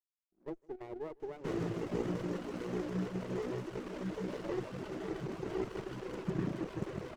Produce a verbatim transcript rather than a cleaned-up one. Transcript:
بس مع الوقت بقى